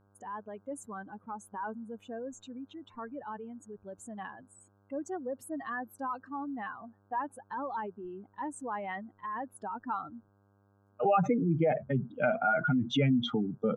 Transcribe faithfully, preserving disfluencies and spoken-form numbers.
Ad like this one across thousands of shows to reach your target audience with Libsyn Ads. Go to libsyn ads dot com now. That's L I B S Y N ads dot com. Well, I think we get a, a, a kind of gentle but